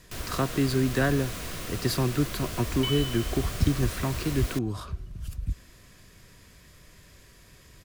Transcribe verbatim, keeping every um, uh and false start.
trapézoïdale était sans doute entourée de courtines flanquées de tours.